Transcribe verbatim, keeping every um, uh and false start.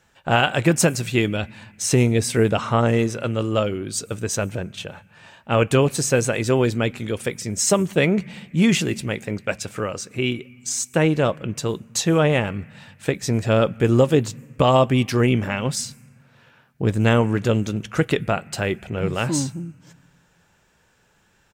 Uh, a good sense of humour, seeing us through the highs and the lows of this adventure. Our daughter says that he's always making or fixing something, usually to make things better for us. He stayed up until two a.m. fixing her beloved Barbie dream house, with now redundant cricket bat tape, no less.